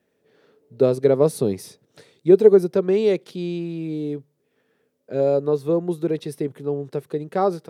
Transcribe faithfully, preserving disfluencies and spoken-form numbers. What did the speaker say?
das gravações. E outra coisa também é que uh, nós vamos, durante esse tempo que não tá ficando em casa,